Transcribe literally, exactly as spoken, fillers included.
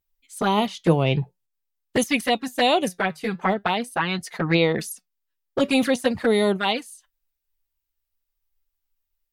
slash join. This week's episode is brought to you in part by Science Careers. Looking for some career advice?